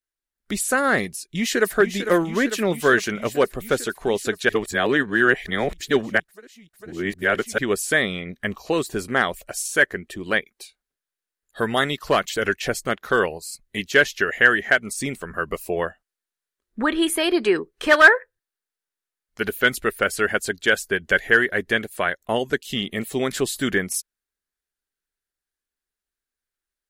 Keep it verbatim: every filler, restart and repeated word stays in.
Besides, you should have heard the original version of what Professor Quirrell suggested. He was saying, and closed his mouth a second too late. Hermione clutched at her chestnut curls, a gesture Harry hadn't seen from her before. What'd he say to do? Kill her? The defense professor had suggested that Harry identify all the key influential students